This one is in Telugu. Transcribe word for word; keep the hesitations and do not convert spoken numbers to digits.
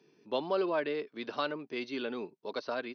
బొమ్మలు వాడే విధానం పేజీలను ఒకసారి